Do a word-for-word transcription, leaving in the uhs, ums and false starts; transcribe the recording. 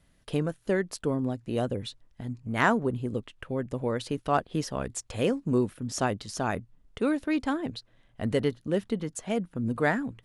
came a third storm like the others, and now when he looked toward the horse he thought he saw its tail move from side to side two or three times, and that it lifted its head from the ground.